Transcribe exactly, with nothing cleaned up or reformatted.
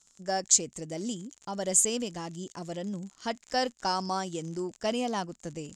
ಗ ಕ್ಷೇತ್ರದಲ್ಲಿ ಅವರ ಸೇವೆಗಾಗಿ ಅವರನ್ನು ಹಟ್ಕರ್ ಕಾ ಮಾ ಎಂದು ಕರೆಯಲಾಗುತ್ತದೆ.